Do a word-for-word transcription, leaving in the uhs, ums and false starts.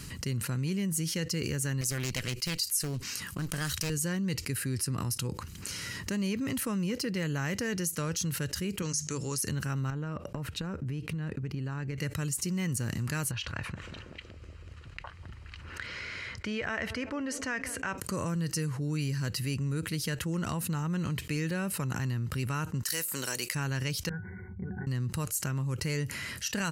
Den Familien sicherte er seine Solidarität zu und brachte sein Mitgefühl zum Ausdruck. Daneben informierte der Leiter des deutschen Vertretungsbüros in Ramallah, Ofja Wegner, über die Lage der Palästinenser im Gazastreifen. Die AfD-Bundestagsabgeordnete Hui hat wegen möglicher Tonaufnahmen und Bilder von einem privaten Treffen radikaler Rechter in einem Potsdamer Hotel Strafe